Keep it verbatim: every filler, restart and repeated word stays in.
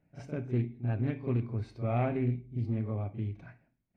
stati na nekoliko stvari iz njegova pitanja.